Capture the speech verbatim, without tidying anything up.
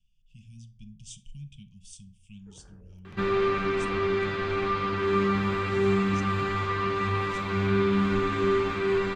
He has been disappointed of some friends throughout.